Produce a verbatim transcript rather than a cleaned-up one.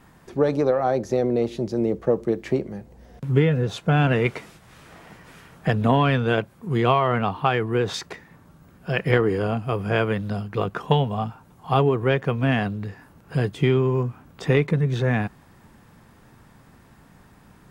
Regular eye examinations and the appropriate treatment. Being Hispanic and knowing that we are in a high-risk uh, area of having uh, glaucoma, I would recommend that you take an exam.